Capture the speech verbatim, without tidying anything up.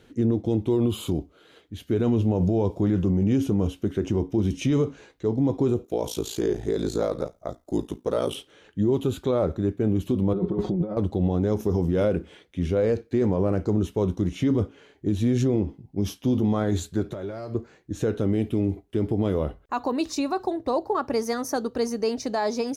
e no contorno sul. Esperamos uma boa acolhida do ministro, uma expectativa positiva, que alguma coisa possa ser realizada a curto prazo e outras, claro, que dependem do estudo mais aprofundado, como o anel ferroviário, que já é tema lá na Câmara Municipal de Curitiba, exige um, um estudo mais detalhado e certamente um tempo maior. A comitiva contou com a presença do presidente da Agência